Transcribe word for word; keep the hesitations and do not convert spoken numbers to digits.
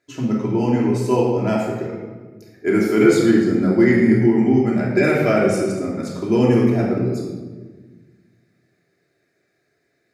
from the colonial assault on Africa. It is for this reason that we in the Uhuru movement identify the system as colonial capitalism.